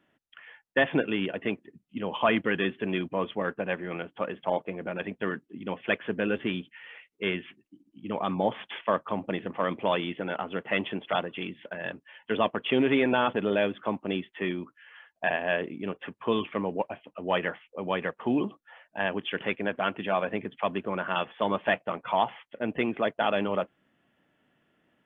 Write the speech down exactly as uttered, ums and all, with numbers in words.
Definitely, I think, you know, hybrid is the new buzzword that everyone is, is talking about. I think there, you know, flexibility is, you know, a must for companies and for employees, and as retention strategies. Um, there's opportunity in that. It allows companies to, uh, you know, to pull from a, a wider, a wider pool, uh, which they're taking advantage of. I think it's probably going to have some effect on cost and things like that. I know that